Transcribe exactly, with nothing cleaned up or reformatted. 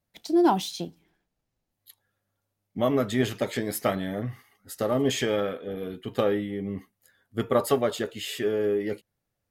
czynności. Mam nadzieję, że tak się nie stanie. Staramy się tutaj wypracować jakiś, jakiś